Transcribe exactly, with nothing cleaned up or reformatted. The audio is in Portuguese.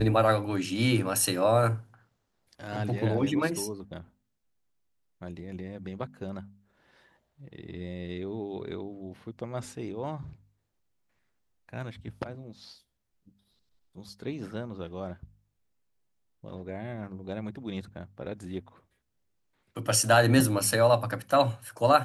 Ali em Maragogi, Maceió. É Ah, um ali pouco é, ali é longe, mas gostoso, cara. Ali, ali é bem bacana. É, eu, eu fui pra Maceió, cara, acho que faz uns, uns três anos agora. O lugar, o lugar é muito bonito, cara, paradisíaco. foi pra cidade mesmo, Maceió, lá pra capital. Ficou lá?